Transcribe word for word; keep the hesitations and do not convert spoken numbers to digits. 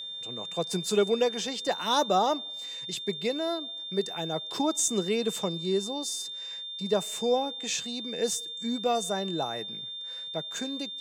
Und noch trotzdem zu der Wundergeschichte, aber ich beginne mit einer kurzen Rede von Jesus, die davor geschrieben ist über sein Leiden. Da kündigt